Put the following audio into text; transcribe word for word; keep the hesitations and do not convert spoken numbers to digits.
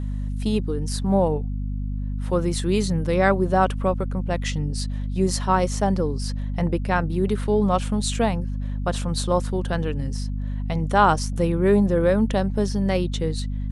feeble and small. For this reason, they are without proper complexions, use high sandals, and become beautiful not from strength, but from slothful tenderness, and thus they ruin their own tempers and natures,